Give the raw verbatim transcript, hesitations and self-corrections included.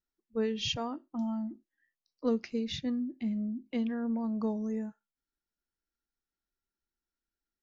was shot on location in Inner Mongolia.